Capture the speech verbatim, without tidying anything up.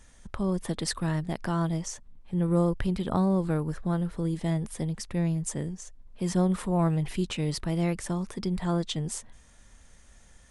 Poets have described that goddess in a robe painted all over with wonderful events and experiences, his own form and features by their exalted intelligence.